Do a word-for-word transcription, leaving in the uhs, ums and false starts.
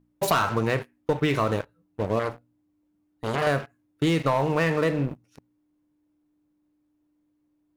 ฝากมึงให้พวกพี่เขาเนี่ยบอกว่าแหมพี่น้องแม่งเล่น